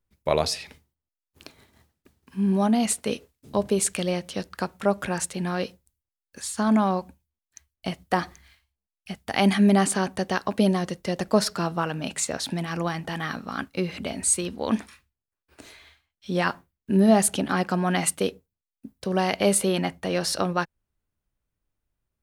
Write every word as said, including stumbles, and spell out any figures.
palasiin? Monesti opiskelijat, jotka prokrastinoi, sanoo, että, että enhän minä saa tätä opinnäytetyötä koskaan valmiiksi, jos minä luen tänään vaan yhden sivun. Ja myöskin aika monesti tulee esiin, että jos on vaikka